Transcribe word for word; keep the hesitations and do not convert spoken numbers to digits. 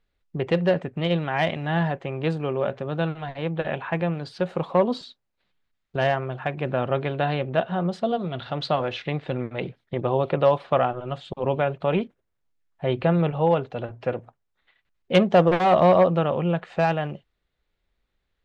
بتبدأ تتنقل معاه إنها هتنجز له الوقت، بدل ما هيبدأ الحاجة من الصفر خالص. لا يا عم الحاج، ده الراجل ده هيبدأها مثلا من خمسة وعشرين في المية، يبقى هو كده وفر على نفسه ربع الطريق، هيكمل هو التلات أرباع. امتى بقى اه اقدر اقول لك فعلا